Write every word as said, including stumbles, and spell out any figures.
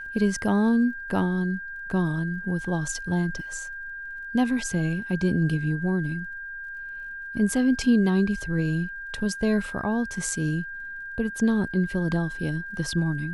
It is gone, gone, gone with lost Atlantis. Never say I didn't give you warning. In seventeen ninety-three, 'twas there for all to see, but it's not in Philadelphia this morning.